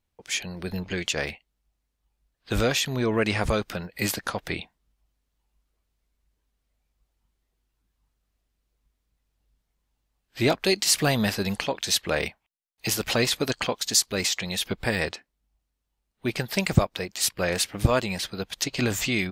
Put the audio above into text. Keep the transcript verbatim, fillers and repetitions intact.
option within BlueJ. The version we already have open is the copy. The update display method in clock display is the place where the clock's display string is prepared. We can think of update display as providing us with a particular view